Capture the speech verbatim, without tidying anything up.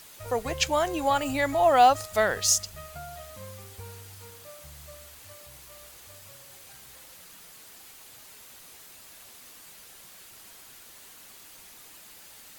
for which one you want to hear more of first.